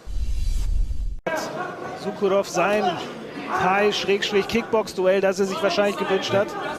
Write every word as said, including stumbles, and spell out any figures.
Sukurov sein Thai-Kickbox-Duell, das er sich wahrscheinlich gewünscht hat.